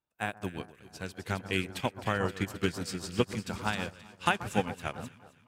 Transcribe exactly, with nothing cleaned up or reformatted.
at the workplace has become a top priority for businesses looking to hire high-performing talent